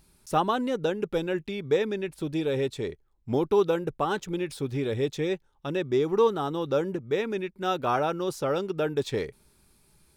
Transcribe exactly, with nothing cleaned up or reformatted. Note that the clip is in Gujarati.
સામાન્ય દંડ પેનલ્ટી બે મિનિટ સુધી રહે છે, મોટો દંડ પાંચ મિનિટ સુધી રહે છે અને બેવડો નાનો દંડ બે મિનિટના ગાળાનો સળંગ દંડ છે.